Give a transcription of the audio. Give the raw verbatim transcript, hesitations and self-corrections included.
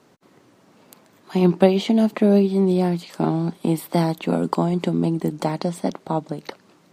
My impression after reading the article is that you are going to make the dataset public.